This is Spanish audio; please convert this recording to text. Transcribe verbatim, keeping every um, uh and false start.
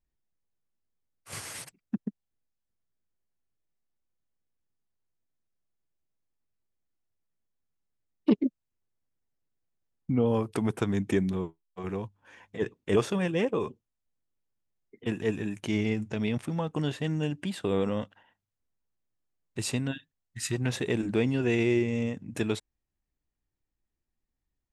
No, tú me estás mintiendo, bro. El, el oso melero. El, el, el que también fuimos a conocer en el piso, bro. Ese no, ese no es el dueño de, de los...